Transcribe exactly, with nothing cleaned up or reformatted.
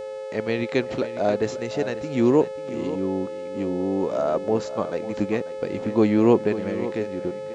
American flight uh, destination, I think Europe you you uh, most not likely to get, but if you go Europe then American you don't